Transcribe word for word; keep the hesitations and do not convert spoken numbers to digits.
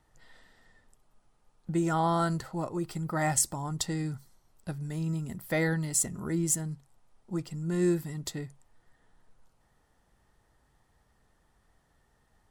beyond what we can grasp onto of meaning and fairness and reason. We can move into